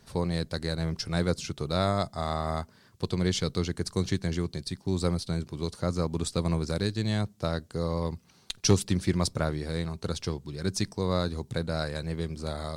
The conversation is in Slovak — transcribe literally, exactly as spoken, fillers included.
telefón je tak ja neviem čo najviac, čo to dá a potom riešia to, že keď skončí ten životný cyklus, zamestnanec buď odchádza alebo dostáva nové zariadenia, tak čo s tým firma spraví, hej? No teraz čo ho bude recyklovať, ho predá, ja neviem, za